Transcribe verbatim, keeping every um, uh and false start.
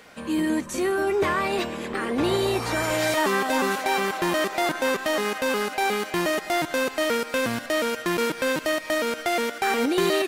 You tonight, I need your love. I need